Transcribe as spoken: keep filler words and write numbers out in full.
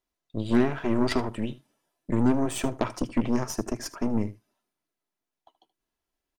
Hier et aujourd'hui, une émotion particulière s'est exprimée.